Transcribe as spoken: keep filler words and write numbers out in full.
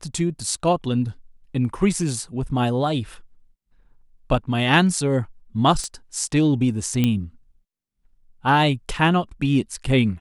gratitude to Scotland increases with my life, but my answer must still be the same. I cannot be its king.